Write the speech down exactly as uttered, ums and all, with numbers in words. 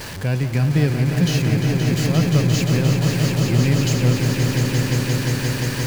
גלי, גם בימים קשים, בפרט במשבר, ימי משבר